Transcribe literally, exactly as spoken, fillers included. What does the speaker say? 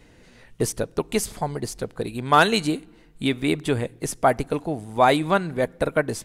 Disturb, तो किस form में डिस्टर्ब करेगी? मान लीजिए ये वेव जो है इस पार्टिकल को वाई वन वेक्टर का